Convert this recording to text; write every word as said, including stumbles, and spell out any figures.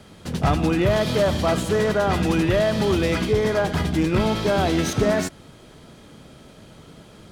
A mulher que é parceira, a mulher molequeira, que nunca esquece.